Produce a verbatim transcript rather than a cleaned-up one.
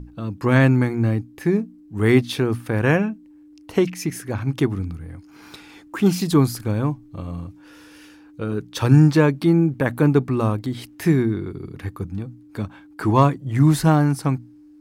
어, 브라이언 맥나이트, 레이첼 페렐, 테이크 식스가 함께 부른 노래예요. 퀸시 존스가요. 어, 어, 전작인 Back on the Block이 히트를 했거든요. 그러니까 그와 유사한 성